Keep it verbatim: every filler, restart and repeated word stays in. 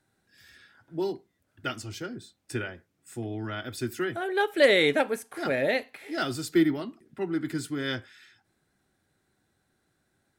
Well, that's our shows today for uh, episode three. Oh, lovely. That was quick. Yeah. yeah, it was a speedy one. Probably because we're